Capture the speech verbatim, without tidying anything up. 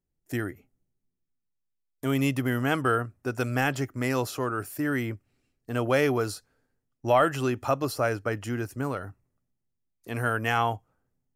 theory. And we need to remember that the magic mail sorter theory, in a way, was largely publicized by Judith Miller in her now